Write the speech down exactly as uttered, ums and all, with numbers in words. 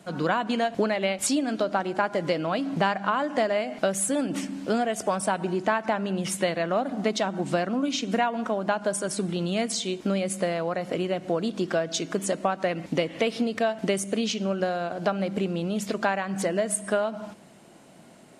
durabilă, unele țin în totalitate de noi, dar altele uh, sunt în responsabilitatea ministerelor, deci a guvernului, și vreau încă o dată să subliniez, și nu este o referire politică, ci cât se poate de tehnică, de sprijinul uh, doamnei prim-ministru, care a înțeles că